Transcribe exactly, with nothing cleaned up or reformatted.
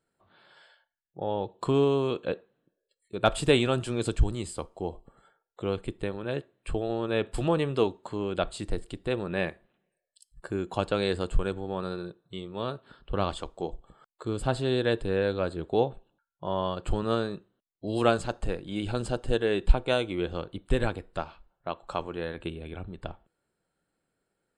어, 그 납치된 인원 중에서 존이 있었고, 그렇기 때문에 존의 부모님도 그 납치됐기 때문에 그 과정에서 존의 부모님은 돌아가셨고, 그 사실에 대해 가지고 어, 존은 우울한 사태, 이 현 사태를 타개하기 위해서 입대를 하겠다라고 가브리엘에게 이야기를 합니다.